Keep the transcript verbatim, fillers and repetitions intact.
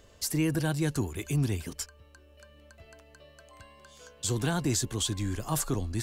Streer de radiatoren inregelt. Zodra deze procedure afgerond is,